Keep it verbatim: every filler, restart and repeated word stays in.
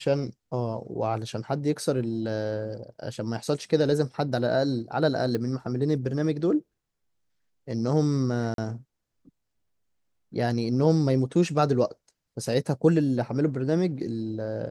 عشان اه وعلشان حد يكسر ال عشان ما يحصلش كده، لازم حد على الاقل على الاقل من محملين البرنامج دول انهم يعني انهم ما يموتوش بعد الوقت. فساعتها كل اللي حملوا البرنامج